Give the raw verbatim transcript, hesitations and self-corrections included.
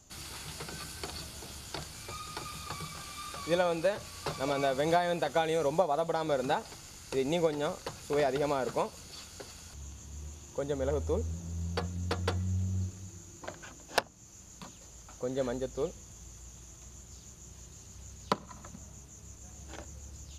இதில் வந்து நம்ம அந்த வெங்காயம் தக்காளியும் ரொம்ப வதப்படாமல் இருந்தால் இது இன்னும் கொஞ்சம் சுவை அதிகமாக இருக்கும். கொஞ்சம் மிளகுத்தூள், கொஞ்சம் மஞ்சத்தூள்,